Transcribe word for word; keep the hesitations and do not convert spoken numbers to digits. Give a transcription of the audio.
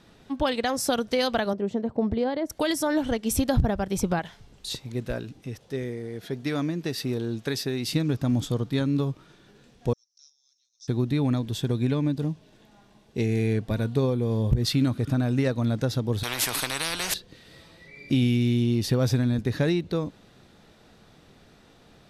El gran sorteo para contribuyentes cumplidores. ¿Cuáles son los requisitos para participar? Sí, ¿qué tal? Este, efectivamente, sí, el trece de diciembre estamos sorteando por consecutivo un auto cero kilómetro eh, para todos los vecinos que están al día con la tasa por servicios generales, y se va a hacer en el Tejadito.